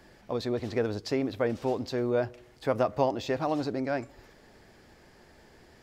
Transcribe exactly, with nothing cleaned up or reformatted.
Obviously working together as a team, it's very important to, uh, to have that partnership. How long has it been going?